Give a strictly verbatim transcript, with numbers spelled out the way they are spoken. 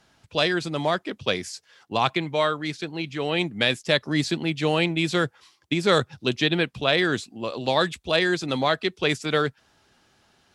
players in the marketplace. Lochinvar recently joined. Meztec recently joined. These are these are legitimate players, l- large players in the marketplace that are